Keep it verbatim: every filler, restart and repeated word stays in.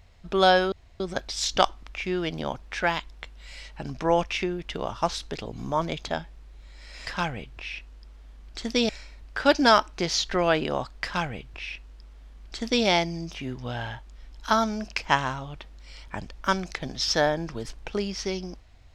blow that stopped you in your track and brought you to a hospital monitor. Courage to the end could not destroy your courage. To the end you were uncowed and unconcerned with pleasing